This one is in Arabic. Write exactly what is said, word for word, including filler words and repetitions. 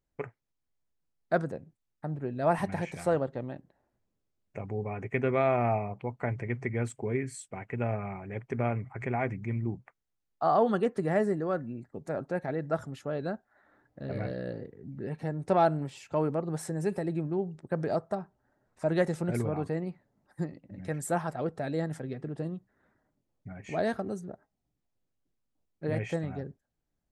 ابدا. الحمد لله، ولا حتى خدت ماشي في يا عم. سايبر كمان. طب وبعد كده بقى اتوقع انت جبت جهاز كويس بعد كده، لعبت بقى المحاكي العادي الجيم لوب. اه، اول ما جبت جهازي اللي هو اللي كنت قلت لك عليه الضخم شويه ده، تمام. آه كان طبعا مش قوي برضه، بس نزلت عليه جيم لوب وكان بيقطع، فرجعت الفونكس حلو يا برضه عم. تاني. كان ماشي. الصراحه اتعودت عليه يعني، فرجعت له تاني. ماشي. وبعدها خلصت بقى، رجعت ماشي تاني تمام. كده.